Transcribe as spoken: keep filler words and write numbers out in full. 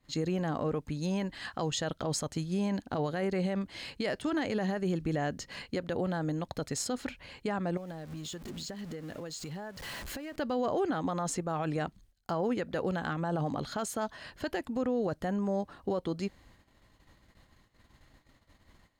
مهاجرين أوروبيين أو شرق أوسطيين أو غيرهم يأتون إلى هذه البلاد، يبدأون من نقطة الصفر، يعملون بجد بجهد واجتهاد فيتبوؤون مناصب عليا، أو يبدأون أعمالهم الخاصة فتكبر وتنمو وتضيف